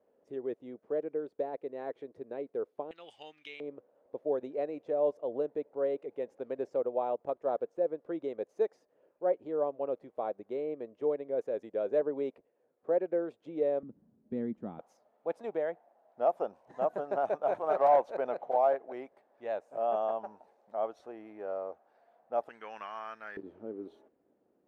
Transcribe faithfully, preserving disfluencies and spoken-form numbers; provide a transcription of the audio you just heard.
Here with you, Predators back in action tonight, their final home game before the N H L's Olympic break against the Minnesota Wild. Puck drop at seven, pregame at six, right here on one oh two point five The Game. And joining us, as he does every week, Predators G M Barry Trotz. What's new, Barry? Nothing. Nothing. Nothing at all. It's been a quiet week. Yes. Um, obviously, uh, nothing going on. I, I was